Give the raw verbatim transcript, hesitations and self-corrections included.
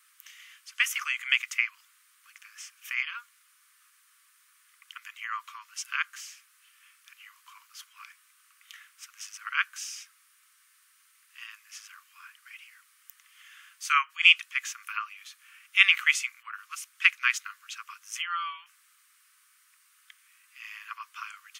So basically you can make a table like this. Theta, and then here I'll call this x, and here we'll call this y. So this is our x, and this is our y right here. So we need to pick some values in increasing order. Let's pick nice numbers. How about zero? And how about pi over two?